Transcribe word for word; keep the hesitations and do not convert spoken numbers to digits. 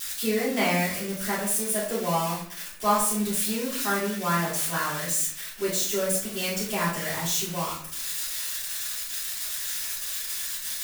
Here and there, in the crevices of the wall, blossomed a few hardy wildflowers, which Joyce began to gather as she walked.